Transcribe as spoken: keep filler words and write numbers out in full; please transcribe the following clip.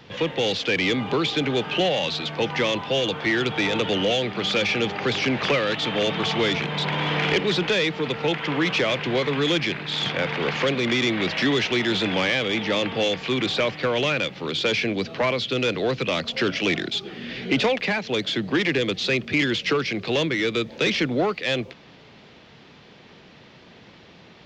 Football stadium burst into applause as Pope John Paul appeared at the end of a long procession of Christian clerics of all persuasions. It was a day for the Pope to reach out to other religions. After a friendly meeting with Jewish leaders in Miami, John Paul flew to South Carolina for a session with Protestant and Orthodox church leaders. He told Catholics who greeted him at Saint Peter's Church in Columbia that they should work and